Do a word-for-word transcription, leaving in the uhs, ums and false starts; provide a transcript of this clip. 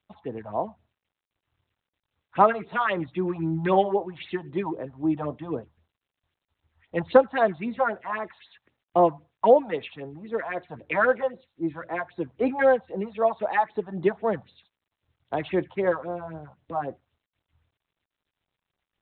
exhausted it all. How many times do we know what we should do and we don't do it? And sometimes these aren't acts of omission. These are acts of arrogance. These are acts of ignorance. And these are also acts of indifference. I should care, uh, but